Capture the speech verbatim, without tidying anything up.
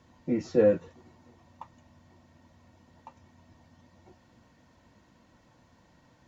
he said.